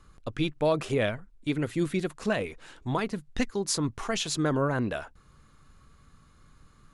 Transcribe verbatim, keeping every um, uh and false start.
A peat bog here, even a few feet of clay, might have pickled some precious memoranda.